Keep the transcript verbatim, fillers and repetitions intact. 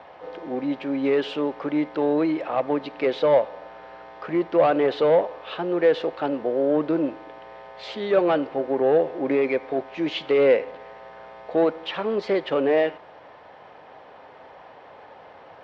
우리 주 예수 그리스도의 아버지께서 그리스도 안에서 하늘에 속한 모든 신령한 복으로 우리에게 복 주시되 곧 창세 전에